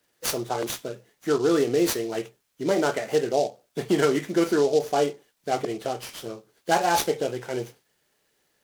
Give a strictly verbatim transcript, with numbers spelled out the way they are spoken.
sometimes, but if you're really amazing, like, you might not get hit at all. You know, you can go through a whole fight without getting touched. So that aspect of it kind of